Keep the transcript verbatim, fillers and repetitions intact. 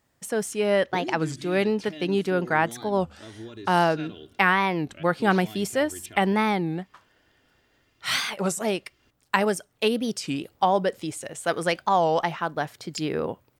associate, like, I What was gives you the doing the thing ten you do in four grad one school, of what is um, settled and at working on my coastline thesis, coverage and hub? then it was like I was A B T, all but thesis. That was like all I had left to do.